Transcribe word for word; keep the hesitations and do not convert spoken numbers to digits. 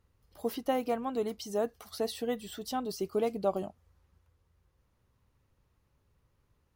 Il profita également de l'épisode pour s'assurer du soutien de ses collègues d'Orient.